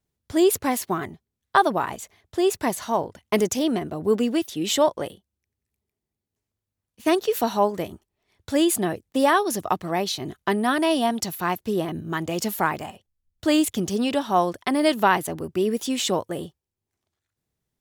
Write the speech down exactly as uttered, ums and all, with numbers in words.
please press one. Otherwise, please press hold and a team member will be with you shortly. Thank you for holding. Please note the hours of operation are nine a.m. to five p.m. Monday to Friday. Please continue to hold and an advisor will be with you shortly.